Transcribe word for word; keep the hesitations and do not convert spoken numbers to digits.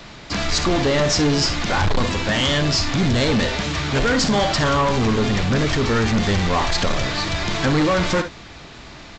School dances, battle of the bands, you name it. In a very small town, we were living a miniature version of being rock stars. And we learned for